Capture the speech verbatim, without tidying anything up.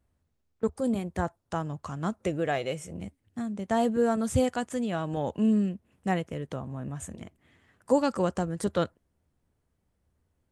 ろくねん経ったのかなってぐらいですね。なんで、だいぶあの生活にはもう、うん、慣れてるとは思いますね。語学は多分ちょっと